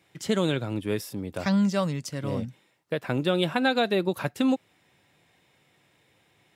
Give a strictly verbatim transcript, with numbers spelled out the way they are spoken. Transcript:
일체론을 강조했습니다. 당정 일체론. 네. 그러니까 당정이 하나가 되고 같은 목